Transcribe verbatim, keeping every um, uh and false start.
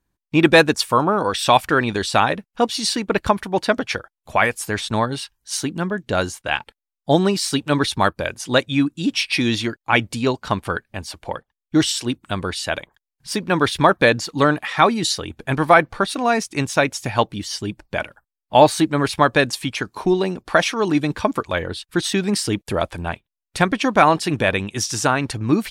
Need a bed that's firmer or softer on either side? Helps you sleep at a comfortable temperature. Quiets their snores? Sleep Number does that. Only Sleep Number smart beds let you each choose your ideal comfort and support, your Sleep Number setting. Sleep Number smart beds learn how you sleep and provide personalized insights to help you sleep better. All Sleep Number smart beds feature cooling, pressure-relieving comfort layers for soothing sleep throughout the night. Temperature-balancing bedding is designed to move